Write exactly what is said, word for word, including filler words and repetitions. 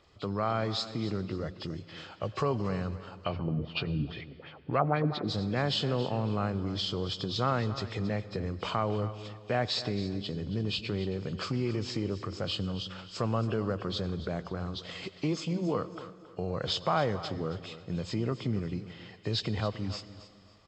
The Rise Theater Directory, a program of changing. Rise is a national online resource designed to connect and empower backstage and administrative and creative theater professionals from underrepresented backgrounds. If you work or aspire to work in the theater community, this can help you